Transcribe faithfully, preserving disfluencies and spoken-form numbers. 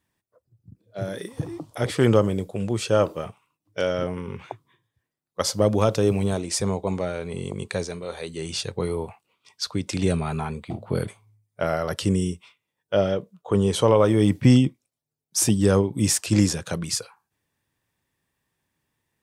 Uh, actually ndo amenikumbusha hapa um, kwa sababu hata yeye mwenyewe alisema kwamba ni, ni kazi ambayo haijaisha, kwa hiyo sikuitilia maanani kiukweli. Uh, lakini uh, kwenye swala la hiyo E P sijaisikiliza kabisa.